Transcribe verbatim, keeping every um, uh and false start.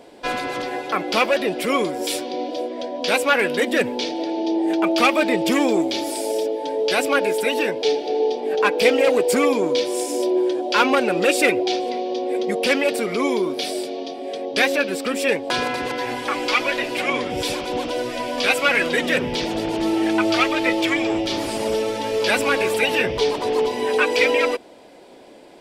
I'm covered in truths. That's my religion. I'm covered in jewels. That's my decision. I came here with tools. I'm on a mission. You came here to lose. That's your description. I'm covered in truths. That's my religion. I'm covered in jewels. That's my decision. I came here with